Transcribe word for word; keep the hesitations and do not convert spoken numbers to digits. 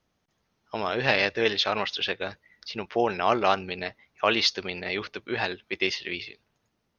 Oma ühe ja tõelise armastusega sinupoolne allaandmine ja alistumine juhtub ühel või teisel viisil.